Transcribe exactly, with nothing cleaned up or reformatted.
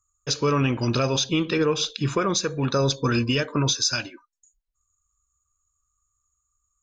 fueron encontrados íntegros y fueron sepultados por el diácono Cesario.